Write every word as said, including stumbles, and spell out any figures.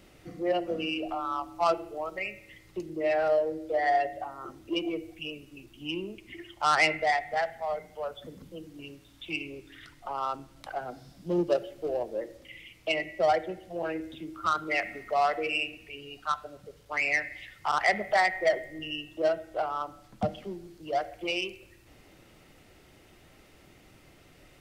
really uh, heartwarming to know that um, it is being reviewed uh, and that that hard work continues to um, uh, move us forward. And so I just wanted to comment regarding the comprehensive plan uh, and the fact that we just um, approved the update